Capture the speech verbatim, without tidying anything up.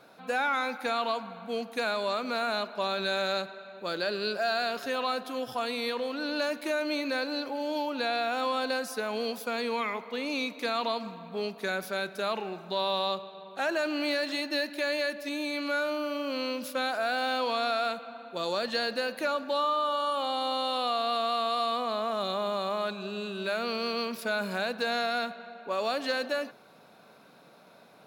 ودعك ربك وما قلى وللآخرة خير لك من الأولى ولسوف يعطيك ربك فترضى ألم يجدك يتيما فآوى ووجدك ضالا فهدى ووجدك